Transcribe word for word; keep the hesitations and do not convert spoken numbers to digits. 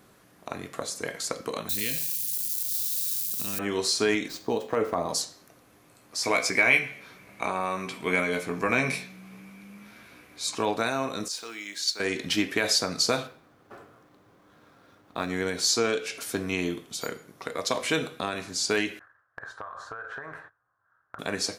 and you press the accept button here, and you will see sports profiles. Select again, and we're going to go for running. Scroll down until you see G P S sensor, and you're going to search for new. So click that option, and you can see it starts searching. Any second